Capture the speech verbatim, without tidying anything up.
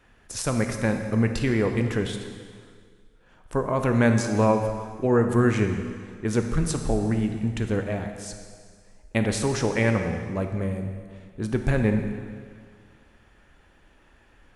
to some extent a material interest. For other men's love or aversion is a principle read into their acts, and a social animal, like man, is dependent